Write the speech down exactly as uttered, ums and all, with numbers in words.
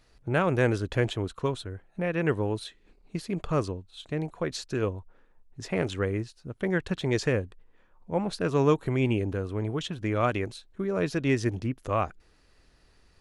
But now and then his attention was closer, and at intervals he seemed puzzled, standing quite still, his hands raised, a finger touching his head, almost as a low comedian does when he wishes the audience to realize that he is in deep thought.